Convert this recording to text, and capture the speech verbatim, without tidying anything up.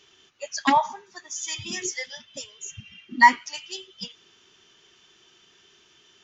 It's often for the silliest little things like clicking in